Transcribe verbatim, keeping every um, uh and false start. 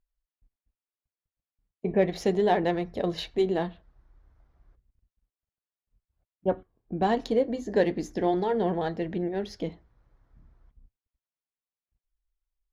E, garipsediler demek ki alışık değiller. Ya belki de biz garibizdir, onlar normaldir bilmiyoruz ki.